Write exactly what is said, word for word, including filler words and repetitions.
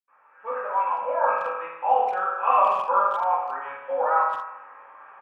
Put it on the horns of the altar of burnt offering and pour out